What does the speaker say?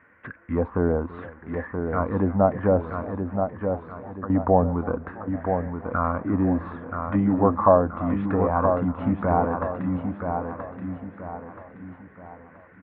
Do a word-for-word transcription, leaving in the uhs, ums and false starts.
Yes, there is. Yes, there is. Uh, it is not just. It is not just. Are you born with it? Are you born with it? Uh, it is. Do you work hard? Do you stay at it? Do you keep at it? Do you keep at it? Do you keep at it?